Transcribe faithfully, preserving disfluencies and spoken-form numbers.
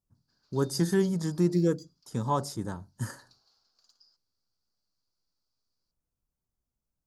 我其实一直对这个挺好奇的。